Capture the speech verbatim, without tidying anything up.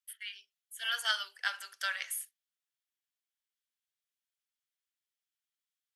Sí, son los adu- abductores.